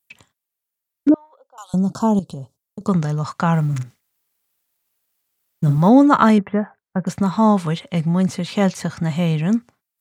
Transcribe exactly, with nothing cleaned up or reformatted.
nó a galan na carige a gundailech garman. Na móna aibre agus na hábhair ag muintir cheilteach na héireann